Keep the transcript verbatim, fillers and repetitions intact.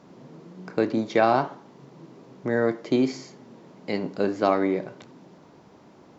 Kadijah Myrtis and Azaria